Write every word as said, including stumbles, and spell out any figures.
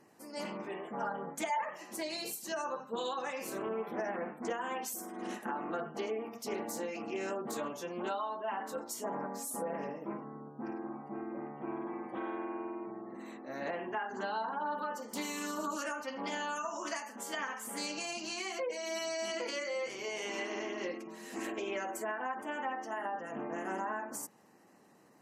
Nipping on death, taste of a poison paradise. I'm addicted to you, don't you know that you're toxic? And I love what you do, don't you know that you're toxic? You're ta-da-ta-da-ta-da-da-da.